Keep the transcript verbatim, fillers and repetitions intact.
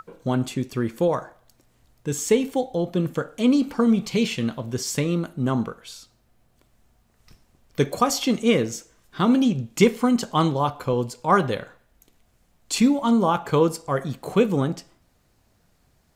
one, two, three, four. The safe will open for any permutation of the same numbers. The question is, how many different unlock codes are there? Two unlock codes are equivalent